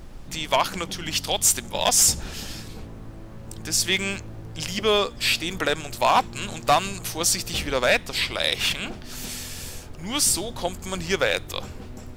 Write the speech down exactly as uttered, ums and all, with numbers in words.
die machen natürlich trotzdem was. Deswegen lieber stehen bleiben und warten und dann vorsichtig wieder weiterschleichen. Nur so kommt man hier weiter.